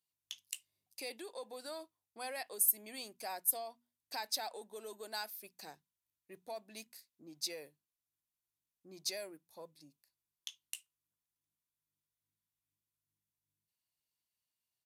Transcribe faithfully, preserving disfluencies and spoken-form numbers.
Kedu obodo nwere osimiri nke atọ kacha ogologo n'Africa? Republic Niger. Niger Republic.